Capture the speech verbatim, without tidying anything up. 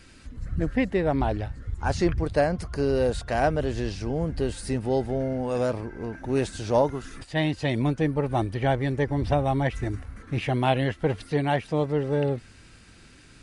No P T da Malha. Acha importante que as câmaras, as juntas se envolvam com estes jogos? Sim, sim, muito importante. Já haviam ter começado há mais tempo. E chamarem os profissionais todos de,